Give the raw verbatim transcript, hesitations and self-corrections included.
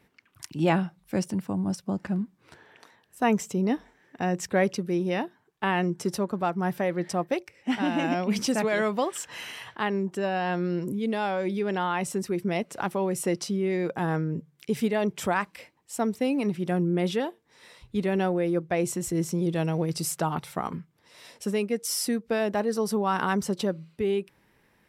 Yeah, first and foremost, welcome. Thanks, Tina. Uh, it's great to be here and to talk about my favorite topic, uh, which exactly. is wearables. And, um, you know, you and I, since we've met, I've always said to you, um, if you don't track something and if you don't measure, you don't know where your basis is and you don't know where to start from. So I think it's super, that is also why I'm such a big